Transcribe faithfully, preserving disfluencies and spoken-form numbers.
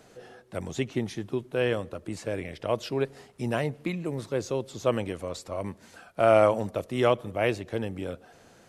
der Musikinstitute und der bisherigen Staatsschule in ein Bildungsressort zusammengefasst haben. Und auf die Art und Weise können wir